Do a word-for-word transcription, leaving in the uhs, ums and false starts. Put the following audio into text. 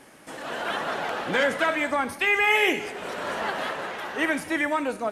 And there's W going, Stevie! Even Stevie Wonder's going,